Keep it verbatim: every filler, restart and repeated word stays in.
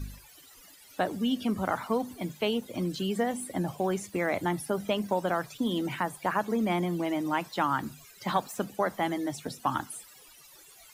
But we can put our hope and faith in Jesus and the Holy Spirit. And I'm so thankful that our team has godly men and women like John to help support them in this response.